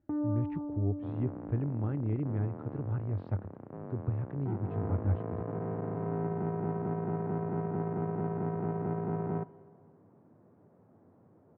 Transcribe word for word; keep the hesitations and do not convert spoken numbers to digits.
مےٚ چھُ خوف زِ یہِ فِلم ما نیرِ میانہِ خٲطرٕ واریاہ سخت تہٕ بہٕ ہٮ۪کہٕ نہٕ یہِ وٕچھُن برداشت کٔرِتھ.